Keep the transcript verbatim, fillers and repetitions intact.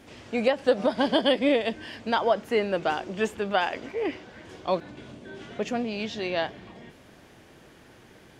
You get the bag. Not what's in the bag, just the bag. Oh, which one do you usually get?